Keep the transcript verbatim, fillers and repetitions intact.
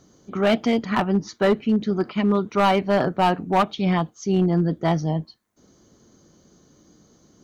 Regretted having spoken to the camel driver about what he had seen in the desert.